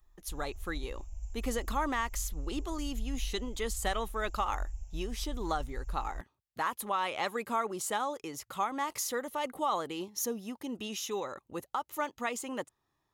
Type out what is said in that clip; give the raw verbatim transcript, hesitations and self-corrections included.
that's right for you. Because at CarMax, we believe you shouldn't just settle for a car. You should love your car. That's why every car we sell is CarMax certified quality, so you can be sure with upfront pricing that's